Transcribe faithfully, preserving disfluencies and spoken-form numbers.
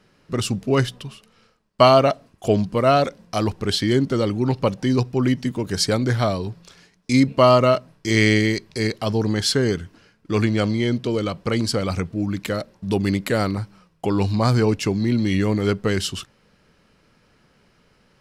presupuestos para comprar a los presidentes de algunos partidos políticos que se han dejado y para eh, eh, adormecer los lineamientos de la prensa de la República Dominicana con los más de ocho mil millones de pesos